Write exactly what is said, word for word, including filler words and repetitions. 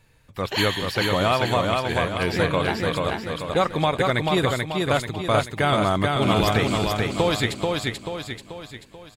Toivottavasti joku sekoili, ei sekoili, sekoili. Jarkko Martikainen, kiitos tästä kun pääsit käymään. Me kuunnellaan toisiksi, toisiksi, toisiksi, toisiksi, toisiksi.